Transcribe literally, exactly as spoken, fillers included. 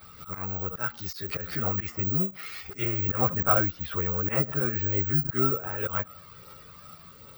un retard qui se calcule en décennies. Et évidemment, je n'ai pas réussi. Soyons honnêtes, je n'ai vu qu'à l'heure actuelle